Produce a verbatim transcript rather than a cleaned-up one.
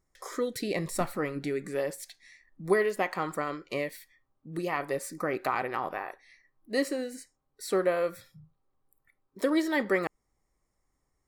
cruelty and suffering do exist, where does that come from if we have this great God and all that? This is sort of the reason I bring up